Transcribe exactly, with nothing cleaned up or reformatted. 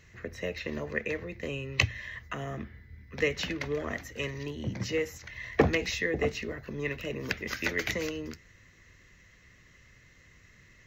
protection over everything um, that you want and need. Just make sure that you are communicating with your spirit team.